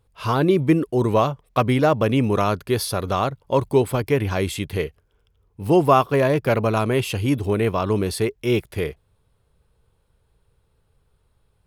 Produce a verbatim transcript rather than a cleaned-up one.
ہانی بن عروہ قبیلہ بنی مراد کے سردار اور کوفہ کے رہائشی تھے۔ وہ واقعۂ کربلا میں شہید ہونے والوں میں سے ایک تھے۔